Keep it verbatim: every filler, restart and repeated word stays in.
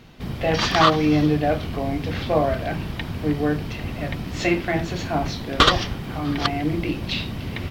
That's how we ended up going to Florida. We worked at Saint Francis Hospital on Miami Beach.